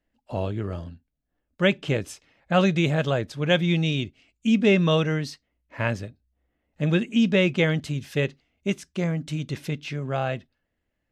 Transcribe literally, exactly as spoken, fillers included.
all your own. Brake kits, L E D headlights, whatever you need, eBay Motors has it. And with eBay Guaranteed Fit, it's guaranteed to fit your ride